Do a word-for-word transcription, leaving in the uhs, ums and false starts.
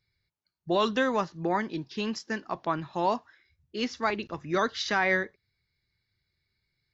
Bolder was born in Kingston upon Hull, East Riding of Yorkshire, England.